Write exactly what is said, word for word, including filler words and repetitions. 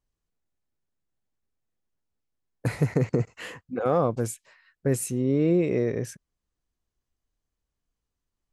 No, pues, pues sí, es,